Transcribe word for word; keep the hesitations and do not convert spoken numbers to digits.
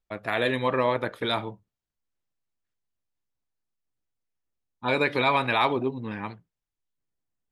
تعالى لي مرة واخدك في القهوة. اخدك في القهوة نلعبه دومينو يا عم.